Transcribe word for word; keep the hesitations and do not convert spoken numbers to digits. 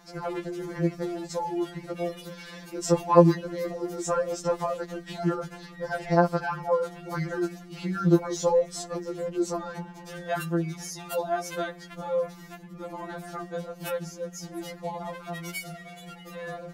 Having to do anything that's all repeatable. And somehow we've been able to design the stuff on the computer, and half an hour later, hear the results of the new design. Every single aspect of the Monet trumpet affects its musical outcome. And